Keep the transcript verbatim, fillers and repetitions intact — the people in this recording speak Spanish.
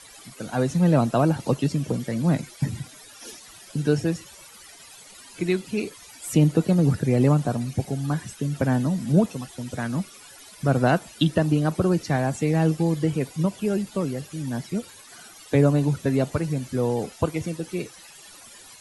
A veces me levantaba a las ocho y cincuenta y nueve. Entonces, creo que siento que me gustaría levantarme un poco más temprano, mucho más temprano, ¿verdad? Y también aprovechar a hacer algo de ejercicio. No quiero ir todavía al gimnasio, pero me gustaría, por ejemplo, porque siento que